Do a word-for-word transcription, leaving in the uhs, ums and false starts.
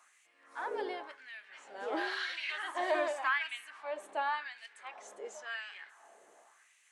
I'm a little bit nervous now. Yeah. Because it's the first time. It's the first time and the text is... Uh, yeah.